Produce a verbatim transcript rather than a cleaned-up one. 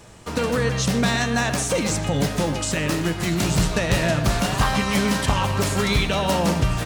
The rich man that sees poor folks and refuses them. How can you talk of freedom